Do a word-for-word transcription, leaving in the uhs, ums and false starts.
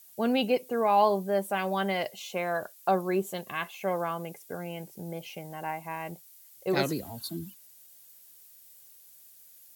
When we get through all of this, I want to share a recent Astral Realm experience mission that I had. It That'll was be awesome.